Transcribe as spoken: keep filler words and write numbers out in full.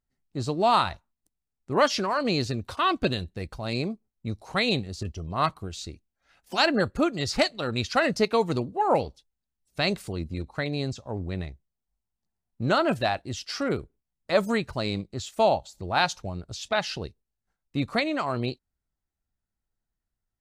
is a lie. The Russian army is incompetent, they claim. Ukraine is a democracy. Vladimir Putin is Hitler, and he's trying to take over the world. Thankfully, the Ukrainians are winning. None of that is true. Every claim is false, the last one especially. The Ukrainian army